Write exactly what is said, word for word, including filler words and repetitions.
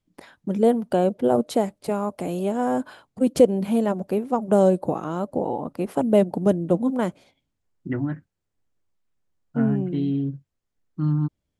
Mình lên một cái flow chart cho cái ờ, quy trình hay là một cái vòng đời của của cái phần mềm của mình đúng không này? Đúng rồi. Ờ, Ừ. thì ừm,